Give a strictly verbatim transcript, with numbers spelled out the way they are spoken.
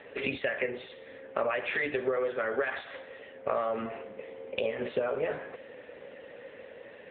fifty seconds. Um, I treat the row as my rest. Um, and so, yeah.